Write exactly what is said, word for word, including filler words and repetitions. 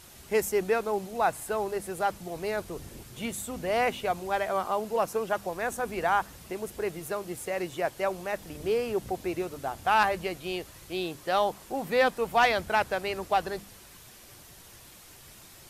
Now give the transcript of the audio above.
recebendo a ondulação nesse exato momento de sudeste, a, a ondulação já começa a virar, temos previsão de séries de até um metro e meio por período da tarde, Edinho, e então o vento vai entrar também no quadrante